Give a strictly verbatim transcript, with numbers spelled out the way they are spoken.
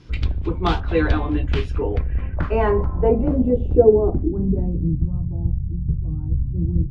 with Montclair Elementary School. And they didn't just show up one day and drop off some supplies. They would